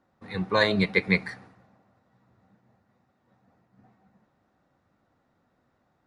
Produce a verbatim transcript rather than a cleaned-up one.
employing a technique.